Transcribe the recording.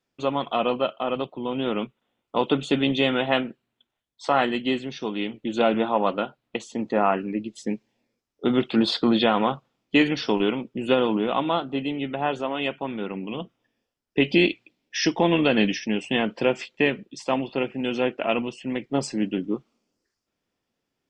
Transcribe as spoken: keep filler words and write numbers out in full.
O zaman arada arada kullanıyorum. Otobüse bineceğime hem sahilde gezmiş olayım, güzel bir havada, esinti halinde gitsin. Öbür türlü sıkılacağıma gezmiş oluyorum, güzel oluyor. Ama dediğim gibi her zaman yapamıyorum bunu. Peki şu konuda ne düşünüyorsun? Yani trafikte, İstanbul trafiğinde özellikle araba sürmek nasıl bir duygu?